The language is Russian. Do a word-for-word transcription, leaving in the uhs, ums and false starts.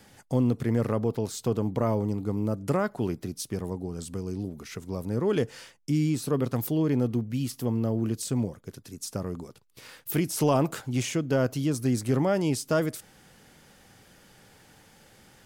Он, например, работал с Тоддом Браунингом над «Дракулой» тридцать первого года с Беллой Лугоши в главной роли и с Робертом Флори над «Убийством на улице Морг», это тридцать второй год. Фриц Ланг еще до отъезда из Германии ставит